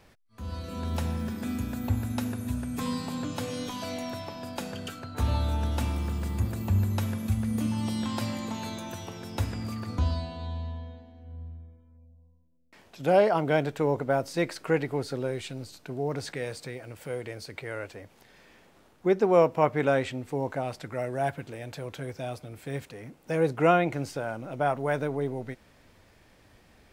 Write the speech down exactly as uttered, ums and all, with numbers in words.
Today I'm going to talk about six critical solutions to water scarcity and food insecurity. With the world population forecast to grow rapidly until two thousand fifty, there is growing concern about whether we will be